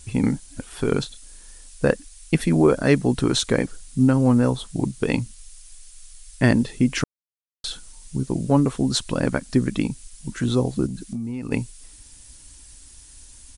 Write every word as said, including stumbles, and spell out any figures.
him at first that if he were able to escape, no one else would be. And he tried with a wonderful display of activity, which resulted merely